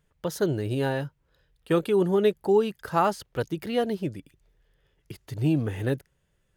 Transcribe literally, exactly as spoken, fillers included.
पसंद नहीं आया क्योंकि उन्होंने कोई ख़ास प्रतिक्रिया नहीं दी। इतनी मेहनत